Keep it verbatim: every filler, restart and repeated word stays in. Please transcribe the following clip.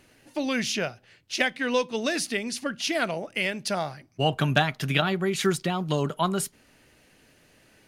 Volusia. Check your local listings for channel and time. Welcome back to the iRacers download on the